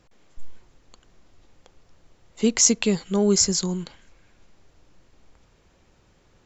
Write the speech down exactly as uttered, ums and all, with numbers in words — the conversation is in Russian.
фиксики новый сезон